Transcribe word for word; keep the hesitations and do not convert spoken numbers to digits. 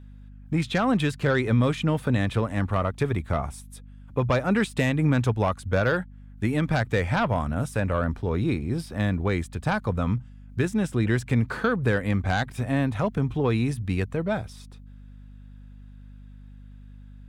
These challenges carry emotional, financial, and productivity costs, but by understanding mental blocks better, the impact they have on us and our employees, and ways to tackle them, business leaders can curb their impact and help employees be at their best.